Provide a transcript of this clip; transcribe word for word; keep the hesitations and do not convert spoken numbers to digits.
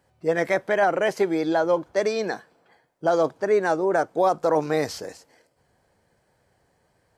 Tiene que esperar recibir la doctrina. La doctrina dura cuatro meses.